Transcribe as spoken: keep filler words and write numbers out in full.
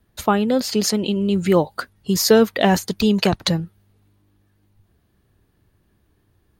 Final season in New York, he served as the team captain.